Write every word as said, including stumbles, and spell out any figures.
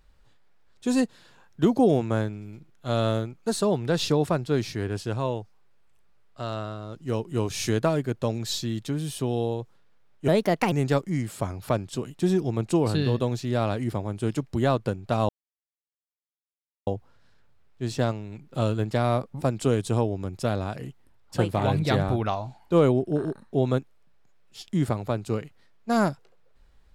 就是如果我们呃那时候我们在修犯罪学的时候，呃有有学到一个东西，就是说有一个概念叫预防犯罪，就是我们做了很多东西要来预防犯罪，就不要等到就像呃人家犯罪之后，我们再来惩罚人家。亡羊补牢。对，我我我我们预防犯罪。那